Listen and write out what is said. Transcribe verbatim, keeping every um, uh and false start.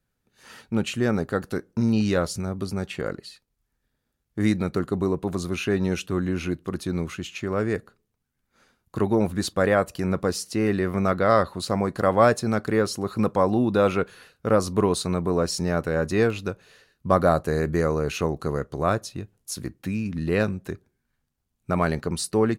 Но члены как-то неясно обозначались. Видно только было по возвышению, что лежит, протянувшись, человек. Кругом в беспорядке, на постели, в ногах, у самой кровати, на креслах, на полу даже разбросана была снятая одежда, богатое белое шелковое платье, цветы, ленты. На маленьком столике